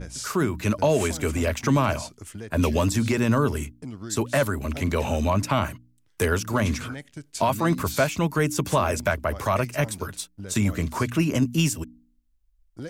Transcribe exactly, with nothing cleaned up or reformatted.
Crew can always go the extra mile, and the ones who get in early so everyone can go home on time. There's Grainger, offering professional-grade supplies backed by product experts so you can quickly and easily...